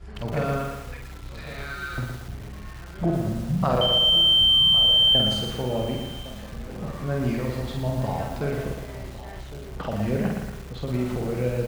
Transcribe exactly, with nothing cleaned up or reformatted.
Oke. Er eneste for hva vi den gir oss også mandater kan gjøre, så vi får